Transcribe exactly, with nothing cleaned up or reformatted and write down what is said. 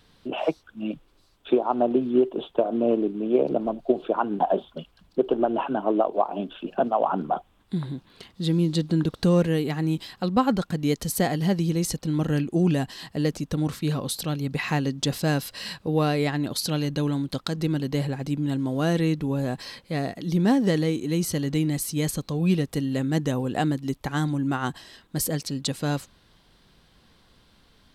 الحكمة في عملية استعمال المياه لما نكون في عنا أزمة مثل ما نحن هلأ واعيين فيها نوعا ما. جميل جدا دكتور. يعني البعض قد يتساءل، هذه ليست المرة الأولى التي تمر فيها أستراليا بحالة جفاف، ويعني أستراليا دولة متقدمة لديها العديد من الموارد، ولماذا ليس لدينا سياسة طويلة المدى والأمد للتعامل مع مسألة الجفاف؟